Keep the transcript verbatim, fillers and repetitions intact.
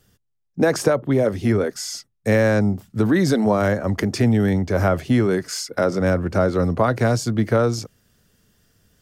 Next up, we have Helix. And the reason why I'm continuing to have Helix as an advertiser on the podcast is because